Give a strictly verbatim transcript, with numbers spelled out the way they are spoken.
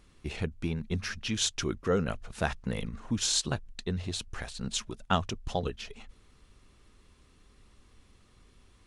He had been introduced to a grown-up of that name who slept in his presence without apology.